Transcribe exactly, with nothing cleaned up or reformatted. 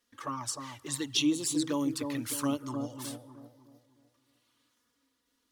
the cross is that Jesus is going to confront the wolf.